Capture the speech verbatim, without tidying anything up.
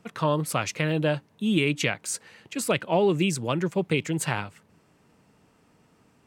dot com slash Canada E H X, just like all of these wonderful patrons have.